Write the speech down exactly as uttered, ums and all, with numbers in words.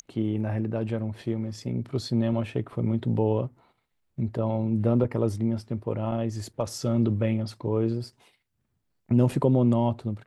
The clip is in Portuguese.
que na realidade era um filme, assim, para o cinema eu achei que foi muito boa. Então, dando aquelas linhas temporais, espaçando bem as coisas. Não ficou monótono, porque